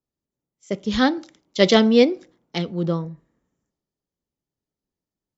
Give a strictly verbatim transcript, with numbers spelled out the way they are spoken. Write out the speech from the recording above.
Sekihan, Jajangmyeon, and Udon.